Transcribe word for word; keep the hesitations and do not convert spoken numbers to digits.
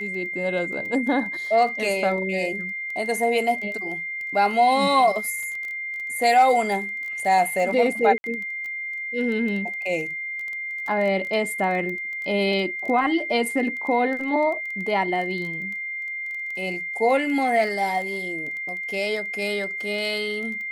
Sí, sí, tienes razón. Ok, Está ok. bueno. Entonces vienes Eh, tú. Vamos cero a una. O sea, cero por Sí, tu sí, parte. sí. Ujú. Ok. A ver, esta, a ver. eh, ¿cuál es el colmo de Aladín? El colmo de Aladdin. Ok, ok, ok.